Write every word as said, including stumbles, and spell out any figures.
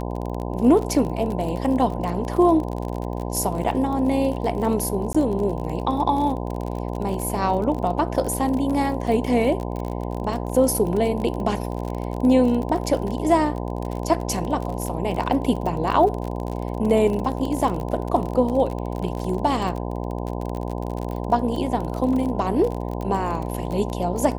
nuốt chửng em bé khăn đỏ đáng thương. Sói đã no nê lại nằm xuống giường ngủ ngáy o o. May sao lúc đó bác thợ săn đi ngang thấy thế. Bác giơ súng lên định bắn, nhưng bác chợt nghĩ ra chắc chắn là con sói này đã ăn thịt bà lão, nên bác nghĩ rằng vẫn còn cơ hội để cứu bà. Bác nghĩ rằng không nên bắn mà phải lấy kéo rạch